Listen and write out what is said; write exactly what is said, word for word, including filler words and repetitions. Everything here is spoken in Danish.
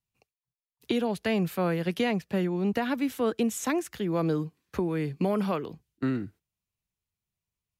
etårsdagen for øh, regeringsperioden, der har vi fået en sangskriver med på øh, morgenholdet. Mm.